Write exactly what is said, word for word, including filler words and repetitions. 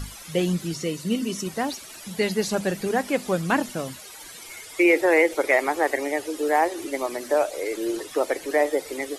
veintiséis mil visitas desde su apertura, que fue en marzo. Sí, eso es, porque además la Térmica Cultural, de momento, el, su apertura es de fines de